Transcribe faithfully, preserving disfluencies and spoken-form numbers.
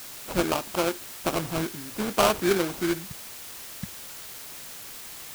係立腳，但係唔知巴士路線